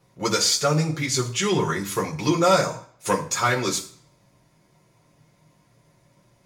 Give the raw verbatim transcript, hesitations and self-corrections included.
with a stunning piece of jewelry from Blue Nile, from timeless